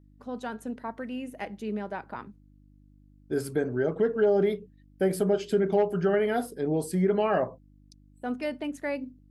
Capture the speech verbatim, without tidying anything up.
cole johnson properties at gmail dot com. This has been Real Quick Realty. Thanks so much to Nicole for joining us, and we'll see you tomorrow. Sounds good. Thanks, Greg.